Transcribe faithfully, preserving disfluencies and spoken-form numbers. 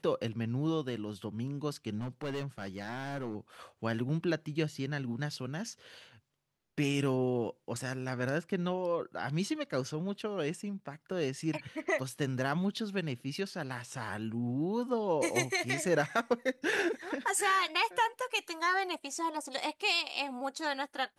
plato, el menudo de los domingos que no pueden fallar o, o algún platillo así en algunas zonas. Pero, o sea, la verdad es que no, a mí sí me causó mucho ese impacto de decir, pues tendrá muchos beneficios a la salud o, o qué será. O sea, no es tanto que tenga beneficios a la salud, es que es mucho de nuestra